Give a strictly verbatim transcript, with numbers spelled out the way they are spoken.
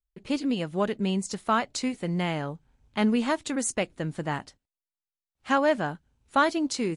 epitome of what it means to fight tooth and nail, and we have to respect them for that. However, fighting tooth